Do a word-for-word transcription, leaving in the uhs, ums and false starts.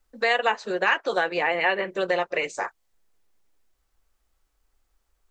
ver la ciudad todavía eh, adentro de la presa.